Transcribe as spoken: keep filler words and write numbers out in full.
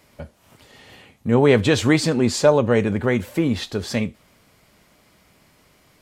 You know, we have just recently celebrated the great feast of Saint